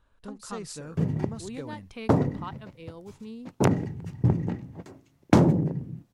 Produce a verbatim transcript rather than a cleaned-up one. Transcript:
Don't say so. We must go in. Will you not take a pot of ale with me?